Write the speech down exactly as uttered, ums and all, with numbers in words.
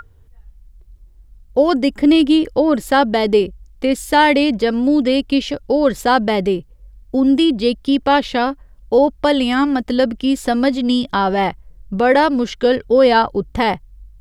ओह् दिक्खने गी होर स्हाबै दे ते साढ़े जम्मू दे किश होर स्हाबै दे उं'दी जेह्की भाशा ओह् भलेआं मतलब कि समझ नी आवै बड़ा मुश्कल होएआ उत्थै